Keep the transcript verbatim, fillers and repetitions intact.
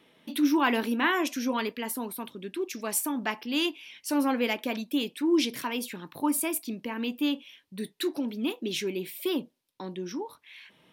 toujours à leur image, toujours en les plaçant au centre de tout, tu vois, sans bâcler, sans enlever la qualité et tout. J'ai travaillé sur un process qui me permettait de tout combiner, mais je l'ai fait en deux jours.